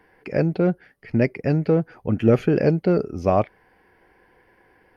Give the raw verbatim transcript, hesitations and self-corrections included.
Ente, Kneckente und Löffelente, Saat